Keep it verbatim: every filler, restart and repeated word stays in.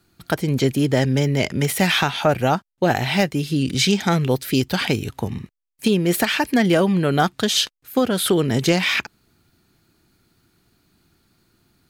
جديدة من مساحة حرة، وهذه جيهان لطفي تحييكم. في مساحتنا اليوم نناقش فرص نجاح